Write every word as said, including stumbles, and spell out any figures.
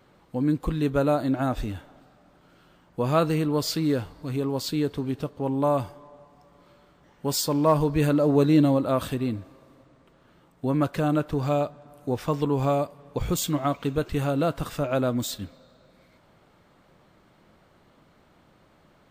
ومن كل بلاء عافية. وهذه الوصية وهي الوصية بتقوى الله وصى الله بها الأولين والآخرين، ومكانتها وفضلها وحسن عاقبتها لا تخفى على مسلم.